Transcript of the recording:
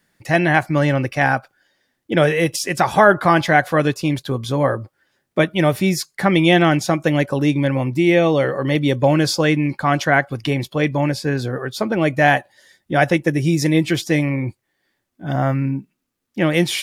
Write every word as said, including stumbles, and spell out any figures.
ten and a half million on the cap. You know, it's it's a hard contract for other teams to absorb. But, you know, if he's coming in on something like a league minimum deal or, or maybe a bonus-laden contract with games played bonuses or, or something like that, you know, I think that he's an interesting, um, you know, in,